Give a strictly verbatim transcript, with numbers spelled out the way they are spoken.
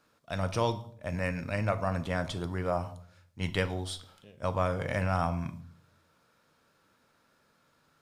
and I jog, and then I end up running down to the river near Devil's yeah. Elbow, and um,